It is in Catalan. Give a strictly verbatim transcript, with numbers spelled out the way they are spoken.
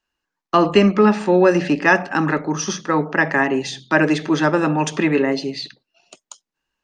El temple fou edificat amb recursos prou precaris, però disposava de molts privilegis.